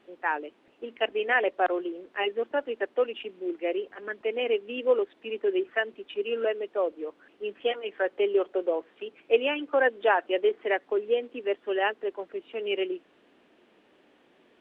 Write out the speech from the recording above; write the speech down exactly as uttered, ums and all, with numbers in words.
occidentale. Il cardinale Parolin ha esortato i cattolici bulgari a mantenere vivo lo spirito dei santi Cirillo e Metodio, insieme ai fratelli ortodossi, e li ha incoraggiati ad essere accoglienti verso le altre confessioni religiose.